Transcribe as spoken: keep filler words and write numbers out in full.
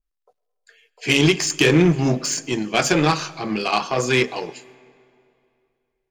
Felix Genn wuchs in Wassenach am Laacher See auf.